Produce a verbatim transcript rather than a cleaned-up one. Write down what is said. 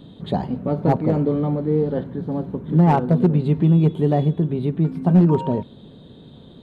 आहे. पाच तारखेच्या आंदोलनामध्ये राष्ट्रीय समाज पक्ष नाही, आता ते बीजेपीने घेतलेलं आहे, तर बीजेपी चांगली गोष्ट आहे.